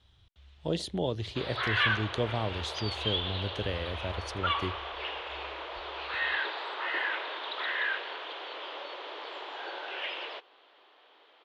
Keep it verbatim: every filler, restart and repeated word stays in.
Oes modd i chi edrych yn fwy gofalus drwy'r ffilm am y dref ar y teledu?